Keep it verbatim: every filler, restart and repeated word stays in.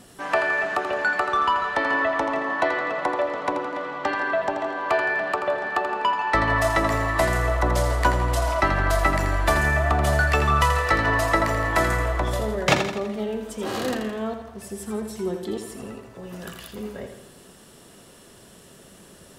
This is how it's looking. See, wait, actually, like,